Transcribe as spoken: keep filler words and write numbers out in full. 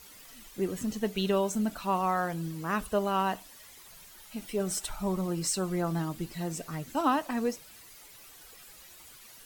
We listened to the Beatles in the car and laughed a lot. It feels totally surreal now because I thought I was...